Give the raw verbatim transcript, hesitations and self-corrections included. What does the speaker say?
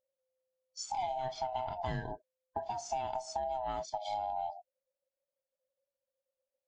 Sim, eu chamei Mateo. Por que esse, esse universo de